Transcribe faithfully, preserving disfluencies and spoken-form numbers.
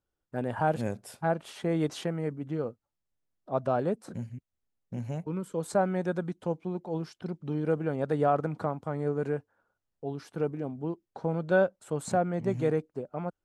Yani her Evet. her şeye yetişemeyebiliyor adalet. Hı hı. Hı hı. Bunu sosyal medyada bir topluluk oluşturup duyurabiliyorsun ya da yardım kampanyaları oluşturabiliyorsun. Bu konuda sosyal Hı medya hı. gerekli ama